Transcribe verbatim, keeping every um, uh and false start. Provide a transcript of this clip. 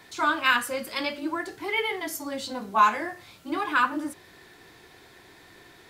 strong acids, and if you were to put it in a solution of water, you know what happens is